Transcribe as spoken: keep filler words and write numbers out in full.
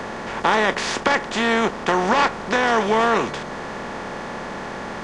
I expect you to rock their world.